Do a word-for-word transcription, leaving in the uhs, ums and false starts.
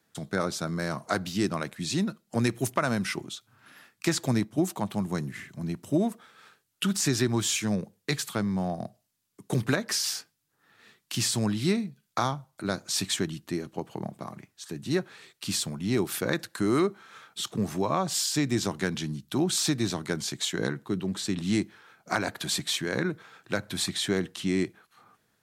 son père et sa mère habillés dans la cuisine, on n'éprouve pas la même chose. Qu'est-ce qu'on éprouve quand on le voit nu ? On éprouve toutes ces émotions extrêmement complexes qui sont liées à la sexualité à proprement parler. C'est-à-dire qui sont liées au fait que ce qu'on voit, c'est des organes génitaux, c'est des organes sexuels, que donc c'est lié à l'acte sexuel, l'acte sexuel qui est